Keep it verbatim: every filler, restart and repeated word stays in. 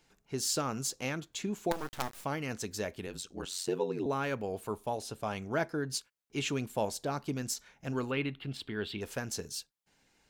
His sons and two former top finance executives were civilly liable for falsifying records, issuing false documents, and related conspiracy offenses.